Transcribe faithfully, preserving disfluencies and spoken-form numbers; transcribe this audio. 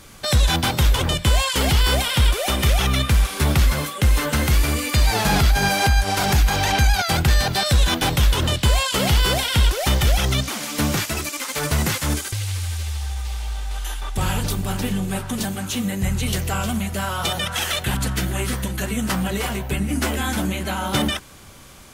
ചിന്ന നെഞ്ചിലെ താളമേതാ കാറ്റത്തും വൈരത്തും കറിയുന്ന മലയാളി പെണ്ണിന്റെ ഗാനമേതാ